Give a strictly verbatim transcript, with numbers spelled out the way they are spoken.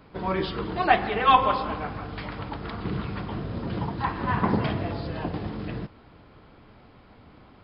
por isso. Onde é que irei? Oh, posso pagar. Ah, ah,